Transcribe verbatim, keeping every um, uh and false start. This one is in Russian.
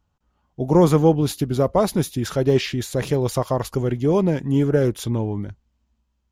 Угрозы в области безопасности, исходящие из Сахело-Сахарского региона, не являются новыми.